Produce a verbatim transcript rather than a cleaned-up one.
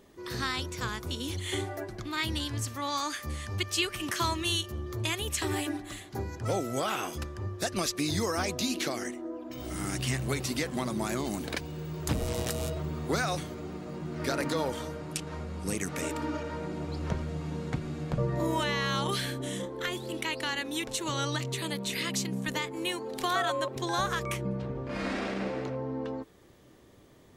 Hi, Toffee. My name's Roll, but you can call me anytime. Oh, wow. That must be your I D card. Uh, I can't wait to get one of my own. Well, gotta go. Later, babe. Wow. I think I got a mutual electron attraction for that new bot on the block.